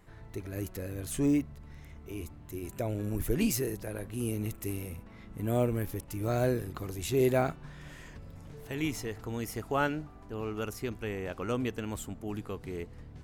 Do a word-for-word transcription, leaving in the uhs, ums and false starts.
tecladista de Versuit. Este, estamos muy felices de estar aquí en este enorme festival, el Cordillera. Felices, como dice Juan, de volver siempre a Colombia. Tenemos un público que